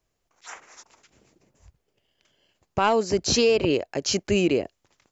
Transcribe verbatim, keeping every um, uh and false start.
пауза черри а четыре